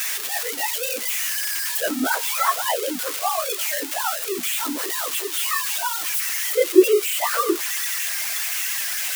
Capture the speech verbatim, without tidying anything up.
The mushroom island performance is someone else's castle. This means sound.